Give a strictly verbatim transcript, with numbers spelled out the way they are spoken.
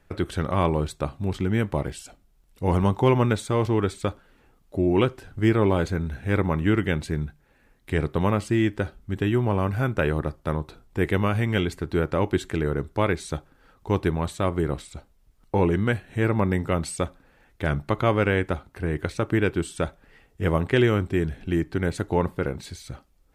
herätyksen aalloista muslimien parissa. Ohjelman kolmannessa osuudessa kuulet virolaisen Herman Jürgensin kertomana siitä, miten Jumala on häntä johdattanut tekemään hengellistä työtä opiskelijoiden parissa kotimaassaan Virossa. Olimme Hermannin kanssa kämppäkavereita Kreikassa pidetyssä evankeliointiin liittyneessä konferenssissa.